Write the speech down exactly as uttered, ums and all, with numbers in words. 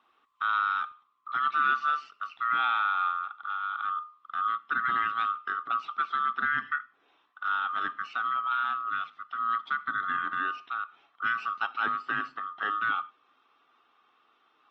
Uh, muchas veces estuve en un privilegio, al principio soy muy triste, me lo pensaba mal, lo disfruté mucho, pero la verdad es que voy a saltar a través de este compendio